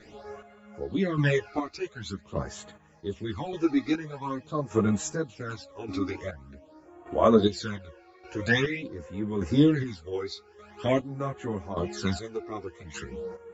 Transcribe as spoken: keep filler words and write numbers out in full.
For we are made partakers of Christ, if we hold the beginning of our confidence steadfast unto the end. While it is said, Today, if ye will hear his voice, harden not your hearts as in the provocation.